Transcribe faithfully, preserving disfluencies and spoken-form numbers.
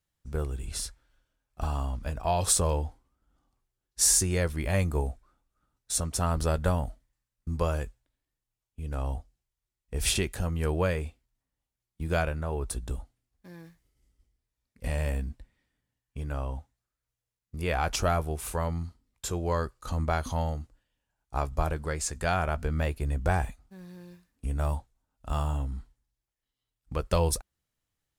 abilities, um, and also see every angle. Sometimes I don't, but you know, if shit come your way, you got to know what to do. Mm. And, you know, yeah, I travel from to work, come back home. I've, by the grace of God, I've been making it back, mm-hmm. you know. Um, but those